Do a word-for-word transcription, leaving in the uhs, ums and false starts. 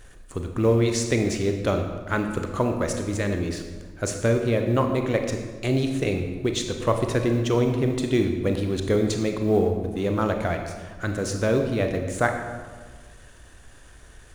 for the glorious things he had done, and for the conquest of his enemies, as though he had not neglected anything which the prophet had enjoined him to do when he was going to make war with the Amalekites, and as though he had exact